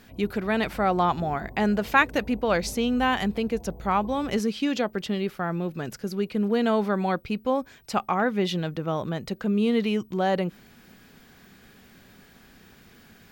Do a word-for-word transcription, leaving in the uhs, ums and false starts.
you could rent it for a lot more. And the fact that people are seeing that and think it's a problem is a huge opportunity for our movements, because we can win over more people to our vision of development, to community-led and